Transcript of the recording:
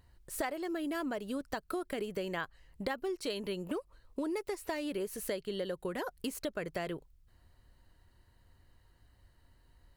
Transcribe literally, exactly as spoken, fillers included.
సరళమైన మరియు తక్కువ ఖరీదైన డబుల్ చైన్రింగ్ను ఉన్నత స్థాయి రేసు సైకిళ్లలో కూడా ఇష్టపడతారు.